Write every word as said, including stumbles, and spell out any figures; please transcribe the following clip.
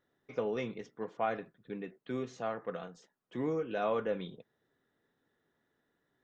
link is provided between the two sarpedons through laodaemia.